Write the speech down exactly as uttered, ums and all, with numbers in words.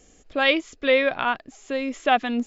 Place blue at C seven